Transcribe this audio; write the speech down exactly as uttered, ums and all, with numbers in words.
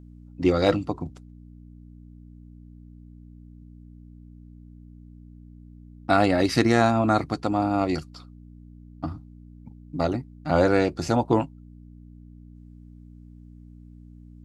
divagar un poco. Ah, ya, ahí sería una respuesta más abierta. Ajá, vale. A ver, eh, empecemos con,